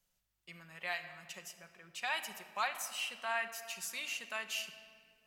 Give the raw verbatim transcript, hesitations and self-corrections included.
именно реально начать себя приучать, эти пальцы считать, часы считать,